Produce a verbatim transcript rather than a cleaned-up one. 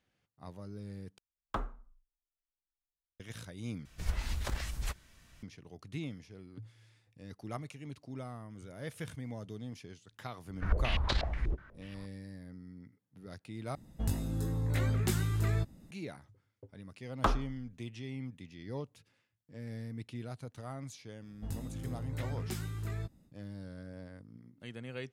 אבל ערך חיים של רוקדים, של כולם מכירים את כולם, זה ההפך ממועדונים שיש קר ומנוכר. והקהילה הגיעה. אני מכיר אנשים, די-ג'יים, די-ג'יות, מקהילת הטרנס, שהם לא מצליחים להרים את הראש. נגיד, אני ראיתי